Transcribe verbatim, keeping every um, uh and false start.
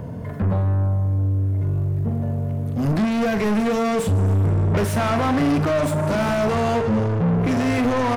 Un día que Dios besaba mi costado y dijo